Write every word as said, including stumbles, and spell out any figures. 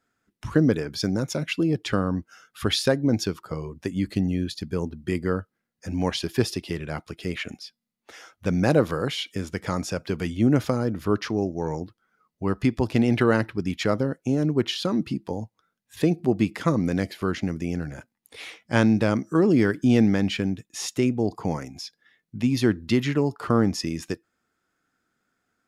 primitives, and that's actually a term for segments of code that you can use to build bigger and more sophisticated applications. The metaverse is the concept of a unified virtual world where people can interact with each other and which some people think will become the next version of the internet. And um, earlier, Ian mentioned stable coins. These are digital currencies that